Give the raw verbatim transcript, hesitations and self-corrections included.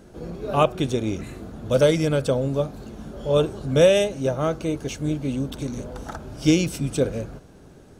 आपके जरिए बधाई देना चाहूँगा और मैं यहाँ के कश्मीर के यूथ के लिए यही फ्यूचर है।